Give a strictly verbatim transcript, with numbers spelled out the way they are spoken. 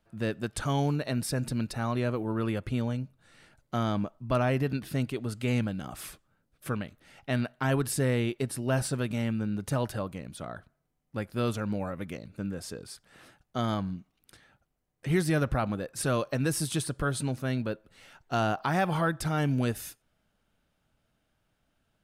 the the tone and sentimentality of it were really appealing, um, but I didn't think it was game enough for me. And I would say it's less of a game than the Telltale games are. Like, those are more of a game than this is. Um, here's the other problem with it. So, and this is just a personal thing, but uh, I have a hard time with